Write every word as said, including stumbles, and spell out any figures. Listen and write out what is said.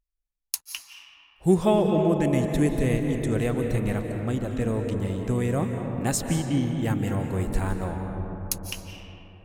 Huho ũmũthĩ nĩ ituĩte itua rĩa gũteng'era kuma irathĩro nginya ithũĩro na spidi ya mĩrongo ĩtano.